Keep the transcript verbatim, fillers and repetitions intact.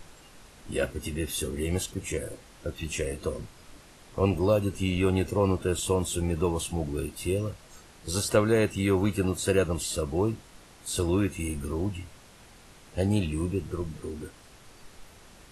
«Я по тебе все время скучаю», — отвечает он. Он гладит ее нетронутое солнцем медово-смуглое тело, заставляет ее вытянуться рядом с собой, целует ей груди. Они любят друг друга.